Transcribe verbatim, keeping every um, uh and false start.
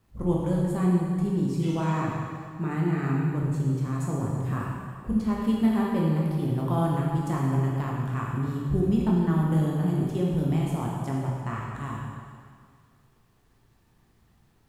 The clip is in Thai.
รวมเรื่องสั้นที่มีชื่อว่าม้าน้ำบนชิงช้าสวรรค์ค่ะคุณชาคริตนะคะเป็นนักเขียนแล้วก็นักวิจารณ์วรรณกรรมค่ะมีภูมิลำเนาเดิมนะคะอยู่ที่อำเภอแม่สอดจังหวัดตากค่ะ